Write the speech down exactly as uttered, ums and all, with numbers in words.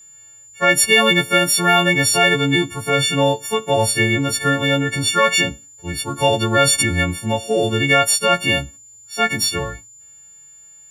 By scaling a fence surrounding a site of a new professional football stadium that's currently under construction. Police were called to rescue him from a hole that he got stuck in. Second story.